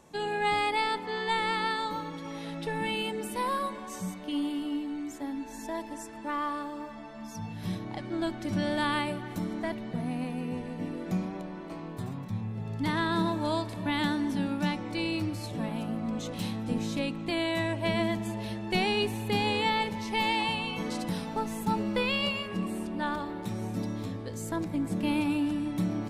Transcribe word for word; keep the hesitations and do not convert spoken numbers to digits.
Right out loud, dreams and schemes and circus crowds. I've looked at life that way. Now old friends are acting strange. They shake their heads, they say I've changed. Well, something's lost, but something's gained.